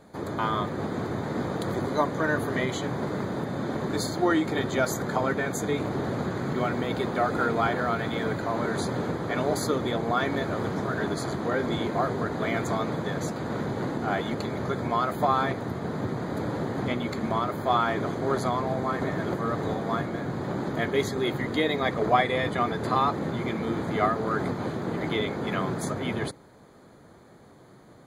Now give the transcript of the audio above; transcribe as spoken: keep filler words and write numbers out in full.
Um, if you click on printer information, this is where you can adjust the color density. If you want to make it darker or lighter on any of the colors, and also the alignment of the printer. This is where the artwork lands on the disc. Uh, you can click modify, and you can modify the horizontal alignment and the vertical alignment. And basically, if you're getting like a white edge on the top, you can move the artwork. If you're getting, you know, either